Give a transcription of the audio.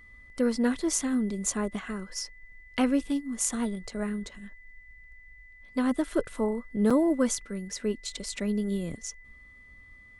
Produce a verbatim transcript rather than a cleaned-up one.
There was not a sound inside the house. Everything was silent around her. Neither footfall nor whisperings reached her straining ears.